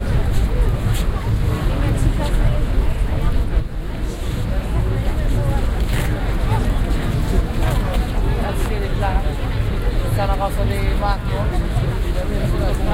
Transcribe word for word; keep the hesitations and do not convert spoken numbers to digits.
Sana kasi ni Marco.